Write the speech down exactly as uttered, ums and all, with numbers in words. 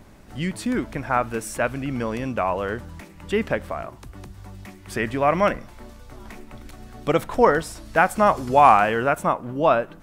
you too can have this seventy million dollar JPEG file. Saved you a lot of money. But of course, that's not why, or that's not what